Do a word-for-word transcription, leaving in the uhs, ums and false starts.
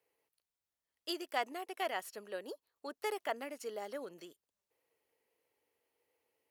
ఇది కర్ణాటక రాష్ట్రంలోని ఉత్తర కన్నడ జిల్లాలో ఉంది.